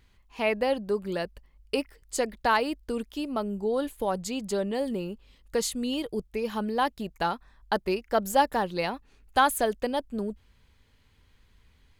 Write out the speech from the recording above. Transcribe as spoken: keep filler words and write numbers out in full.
ਹੈਦਰ ਦੁਗਲਤ, ਇੱਕ ਚਗਟਾਈ ਤੁਰਕੀ ਮੰਗੋਲ ਫੌਜੀ ਜਨਰਲ ਨੇ ਕਸ਼ਮੀਰ ਉੱਤੇ ਹਮਲਾ ਕੀਤਾ ਅਤੇ ਕਬਜ਼ਾ ਕਰ ਲਿਆ, ਤਾਂ ਸਲਤਨਤ ਨੂੰ